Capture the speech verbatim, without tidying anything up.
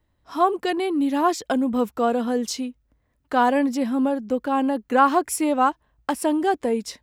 हम कने निराश अनुभव कऽ रहल छी कारण जे हमर दोकानक ग्राहक सेवा असङ्गत अछि।